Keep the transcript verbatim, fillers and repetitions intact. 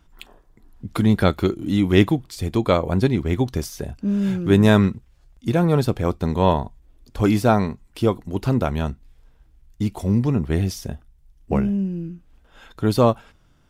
그러니까 그 이 외국 제도가 완전히 왜곡됐어요. 음. 왜냐하면 일 학년에서 배웠던 거 더 이상 기억 못한다면 이 공부는 왜 했어요? 원래. 음. 그래서